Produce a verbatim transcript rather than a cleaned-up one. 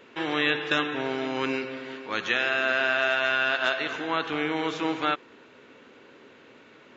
يتقون وجاء إخوة يوسف